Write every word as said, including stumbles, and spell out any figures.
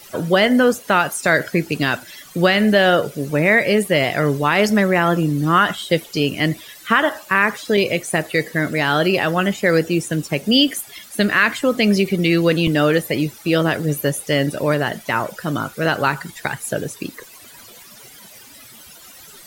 when those thoughts start creeping up, when the, where is it? Or why is my reality not shifting? And how to actually accept your current reality. I want to share with you some techniques, some actual things you can do when you notice that you feel that resistance or that doubt come up, or that lack of trust, so to speak.